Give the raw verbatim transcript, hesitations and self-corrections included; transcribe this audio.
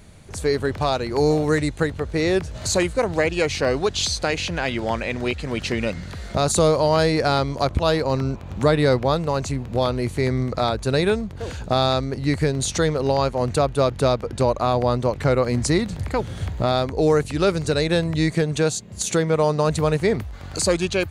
It's for every party, already pre-prepared. So you've got a radio show. Which station are you on and where can we tune in? Uh, so I um, I play on Radio one, ninety-one F M uh, Dunedin. Cool. Um, you can stream it live on w w w dot r one dot co dot n z. Cool. Um, or if you live in Dunedin, you can just stream it on ninety-one F M. So D J